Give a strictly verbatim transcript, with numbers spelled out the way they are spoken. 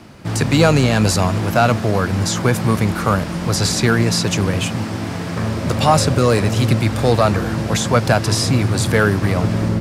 To be on the Amazon without a board in the swift-moving current was a serious situation. The possibility that he could be pulled under or swept out to sea was very real.